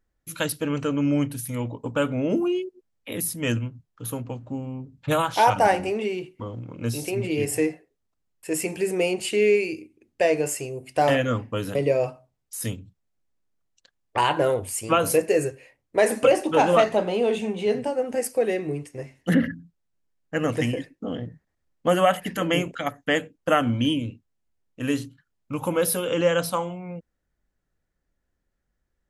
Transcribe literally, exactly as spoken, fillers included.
ficar experimentando muito, assim. Eu, eu pego um e esse mesmo. Eu sou um pouco Ah, tá, relaxado, entendi. vamos, nesse Entendi. Aí sentido. Você, você simplesmente pega, assim, o que É, tá não, pois é. melhor. Sim. Ah, não, sim, com Mas, certeza. Mas o preço do eu, café eu- também, hoje em dia, não tá dando pra escolher muito, né? é, não, tem isso também. Mas eu acho que também o café, pra mim, ele, no começo ele era só um